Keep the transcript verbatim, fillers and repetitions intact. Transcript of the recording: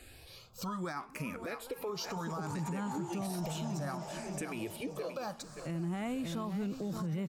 throughout camp. That's the first storyline that really stands out to me. If you go back to... En hij zal hun ongerecht